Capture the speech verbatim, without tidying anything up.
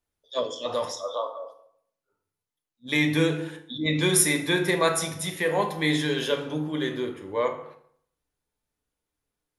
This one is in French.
J'adore, j'adore ça, j'adore. Les deux, les deux, c'est deux thématiques différentes, mais je- j'aime beaucoup les deux, tu vois.